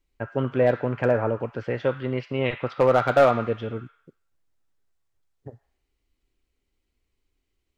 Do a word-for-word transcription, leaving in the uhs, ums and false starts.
কোন প্লেয়ার কোন খেলায় ভালো করতেছে এসব জিনিস নিয়ে খোঁজ খবর রাখাটাও আমাদের জরুরি।